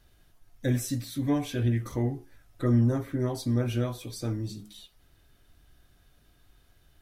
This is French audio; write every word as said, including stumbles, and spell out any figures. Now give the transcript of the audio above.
Elle cite souvent Sheryl Crow comme une influence majeure sur sa musique.